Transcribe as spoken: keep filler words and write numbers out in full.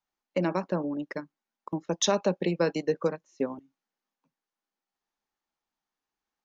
È navata unica, con facciata priva di decorazioni.